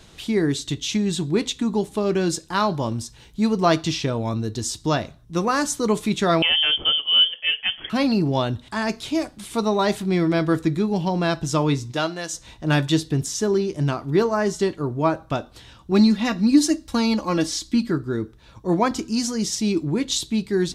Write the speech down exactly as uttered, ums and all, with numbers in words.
peers to choose which Google Photos albums you would like to show on the display. The last little feature I want tiny one. I can't for the life of me remember if the Google Home app has always done this and I've just been silly and not realized it or what, but when you have music playing on a speaker group or want to easily see which speakers